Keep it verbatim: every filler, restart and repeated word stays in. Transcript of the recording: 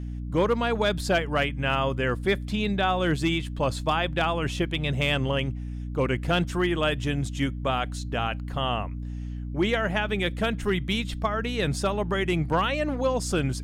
Go to my website right now. They're fifteen dollars each plus five dollars shipping and handling. Go to country legends jukebox dot com. We are having a country beach party and celebrating Brian Wilson's